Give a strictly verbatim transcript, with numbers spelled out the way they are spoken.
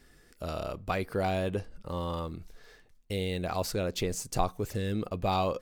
uh, bike ride. Um, and I also got a chance to talk with him about